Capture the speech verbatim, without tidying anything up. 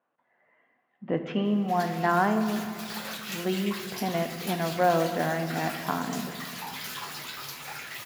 The team won nine league pennants in a row during that time.